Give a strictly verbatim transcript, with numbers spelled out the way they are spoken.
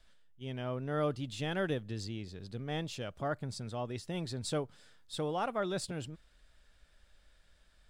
you know, neurodegenerative diseases, dementia, Parkinson's, all these things. And so, so a lot of our listeners